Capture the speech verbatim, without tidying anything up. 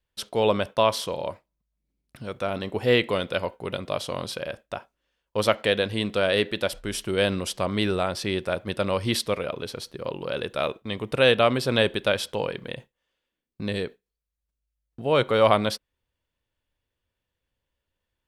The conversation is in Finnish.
kolme tasoa. Ja tämä niin kuin heikoin tehokkuuden taso on se, että osakkeiden hintoja ei pitäisi pystyä ennustamaan millään siitä, että mitä ne on historiallisesti ollut. Eli täällä niin kuin treidaamisen ei pitäisi toimia. Niin voiko Johannes